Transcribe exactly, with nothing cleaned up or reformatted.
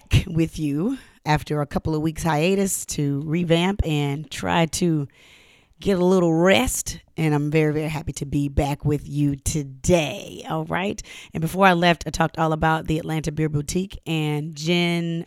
with you after a couple of weeks hiatus to revamp and try to get a little rest. And I'm very, very happy to be back with you today. All right. And before I left, I talked all about the Atlanta Beer Boutique and Jen